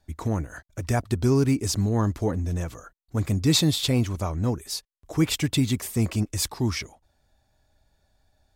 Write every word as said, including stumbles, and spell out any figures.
Corner. Adaptability is more important than ever. When conditions change without notice, quick strategic thinking is crucial.